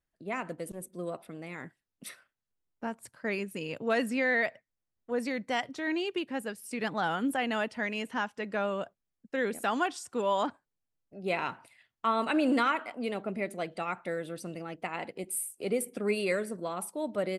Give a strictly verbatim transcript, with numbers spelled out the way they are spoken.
yeah, the business blew up from there. That's crazy. Was your was your debt journey because of student loans? I know attorneys have to go through yep. so much school. Yeah. Um, I mean, not, you know, compared to like doctors or something like that. It's, it is three years of law school, but it